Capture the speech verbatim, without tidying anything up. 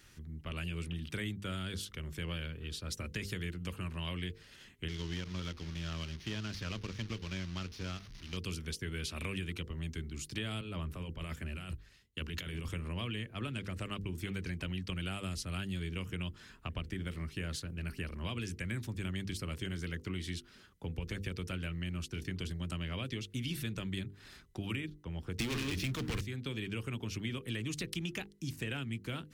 para el año dos mil treinta, es que anunciaba esa estrategia de hidrógeno renovable el gobierno de la Comunidad Valenciana. Se habla, por ejemplo, de poner en marcha pilotos de testeo de desarrollo de equipamiento industrial avanzado para generar y aplicar hidrógeno renovable. Hablan de alcanzar una producción de treinta mil toneladas al año de hidrógeno a partir de energías, de energías renovables, de tener en funcionamiento instalaciones de electrólisis con potencia total de al menos trescientos cincuenta megavatios, y dicen también cubrir como objetivo el veinticinco por ciento del hidrógeno consumido en la industria química y cerámica